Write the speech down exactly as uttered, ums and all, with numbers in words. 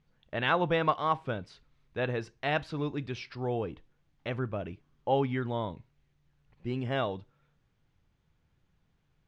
An Alabama offense that has absolutely destroyed everybody all year long, being held